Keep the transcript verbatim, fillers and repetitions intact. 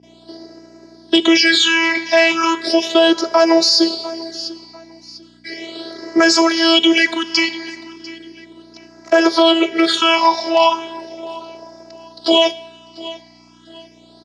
et que Jésus est le prophète annoncé. Mais au lieu de l'écouter, elles veulent le faire roi. Toi,